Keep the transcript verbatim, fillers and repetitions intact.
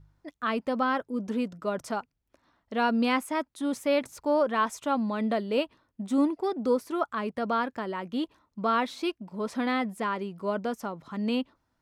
आइतबार उद्धृत गर्छ र म्यासाचुसेट्सको राष्ट्रमण्डलले जुनको दोस्रो आइतबारका लागि वार्षिक घोषणा जारी गर्दछ भन्ने